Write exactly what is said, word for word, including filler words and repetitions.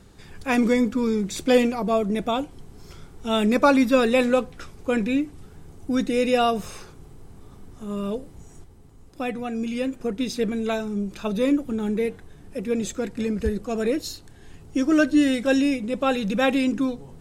I am going to explain about Nepal. Uh, Nepal is a landlocked country with area of uh, zero point one million, forty-seven thousand one hundred eighty-one square kilometers coverage. Ecologically, Nepal is divided into